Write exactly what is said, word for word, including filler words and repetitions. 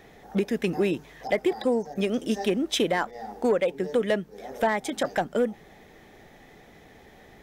Bí thư Tỉnh ủy đã tiếp thu những ý kiến chỉ đạo của Đại tướng Tô Lâm và trân trọng cảm ơn